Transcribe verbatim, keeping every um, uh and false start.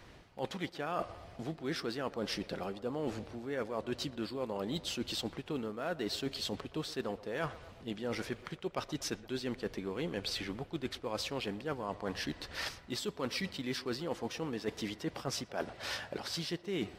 En tous les cas, vous pouvez choisir un point de chute. Alors évidemment, vous pouvez avoir deux types de joueurs dans Elite, ceux qui sont plutôt nomades et ceux qui sont plutôt sédentaires. Eh bien, je fais plutôt partie de cette deuxième catégorie, même si j'ai beaucoup d'exploration, j'aime bien avoir un point de chute. Et ce point de chute, il est choisi en fonction de mes activités principales. Alors si j'étais